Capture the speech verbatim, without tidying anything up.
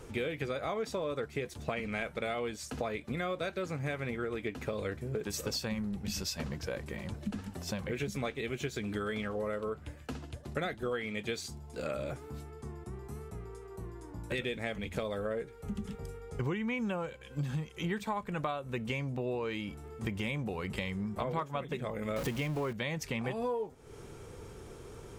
good, because I always saw other kids playing that, but I always like, you know, that doesn't have any really good color to it. It's so. the same. It's the same exact game. Same. It was just in, like it was just in green or whatever, or not green. It just uh, it didn't have any color, right? What do you mean? No, you're talking about the Game Boy, the Game Boy game. I'm oh, talking about the talking about? the Game Boy Advance game. It, oh,